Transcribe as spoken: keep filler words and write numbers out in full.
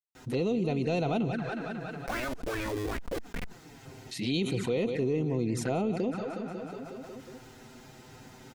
Dedo y la mitad de la mano. Sí, fue fuerte, dedo inmovilizado y todo.